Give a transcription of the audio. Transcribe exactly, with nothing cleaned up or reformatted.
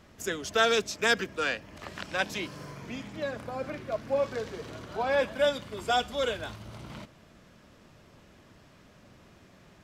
Šta već, nebitno je. Znači, bitnija je fabrika pobjede, koja je trenutno zatvorena.